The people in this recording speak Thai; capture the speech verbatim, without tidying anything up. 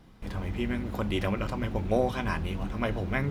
ทำไมพี่แม่งเป็นคนดีแล้วทำไมผมโง่ขนาดนี้วะทำไมผมแม่ง